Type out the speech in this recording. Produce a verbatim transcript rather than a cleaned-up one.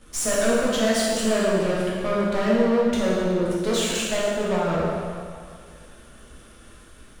Set Uncle Jasper's wedding gift on the dining room table with disrespectful eye.